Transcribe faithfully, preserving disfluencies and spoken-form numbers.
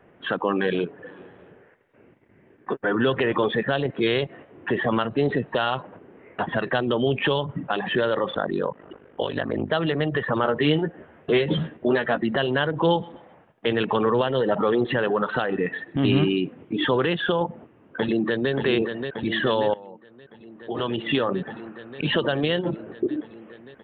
o sea, con el, con el bloque de concejales que, que San Martín se está acercando mucho a la ciudad de Rosario. Hoy, lamentablemente, San Martín es una capital narco en el conurbano de la provincia de Buenos Aires. Uh-huh. y, y sobre eso el intendente, el intendente hizo una omisión. Hizo también